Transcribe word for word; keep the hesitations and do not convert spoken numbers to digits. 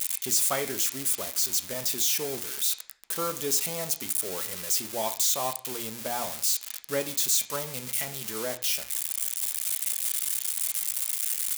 His fighter's reflexes bent his shoulders, curved his hands before him as he walked softly in balance, ready to spring in any direction.